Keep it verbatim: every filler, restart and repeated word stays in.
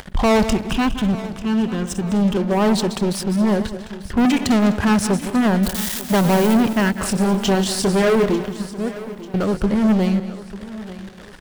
Politic captain candidates had deemed it wiser to submit to entertain a passive friend than by any acts of ill-judged severity an open enemy.